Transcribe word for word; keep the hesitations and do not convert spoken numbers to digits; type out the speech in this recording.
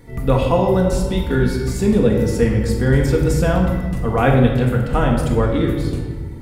The HoloLens speakers simulate the same experience of the sound, arriving at different times to our ears.